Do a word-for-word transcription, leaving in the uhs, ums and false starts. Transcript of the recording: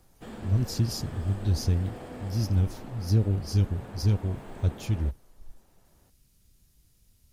vingt-six route de Seigne, dix-neuf, zéro zéro zéro à Tulle